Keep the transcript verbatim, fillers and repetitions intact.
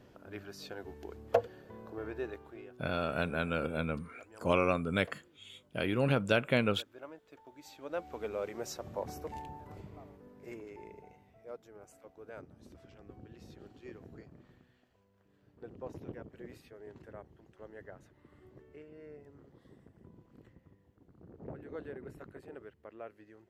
riflessione con voi. Come vedete qui uh, and, and, a, and a collar on the neck. Yeah, you don't have that kind of... È veramente pochissimo tempo che l'ho rimessa a posto e, e oggi me la sto godendo, mi sto facendo un bellissimo giro qui nel posto che a brevissimo diventerà appunto la mia casa. E voglio cogliere questa occasione per parlarvi di un